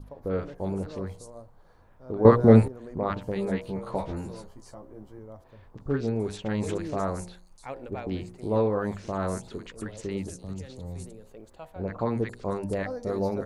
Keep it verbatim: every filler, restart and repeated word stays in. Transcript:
ominously. The workmen marched by making coffins. The prison was strangely silent, with the lowering silence which precedes thunderstorm, and the convicts on deck no longer